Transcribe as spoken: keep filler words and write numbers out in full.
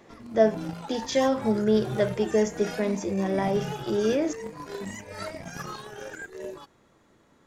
The teacher who made the biggest difference in your life is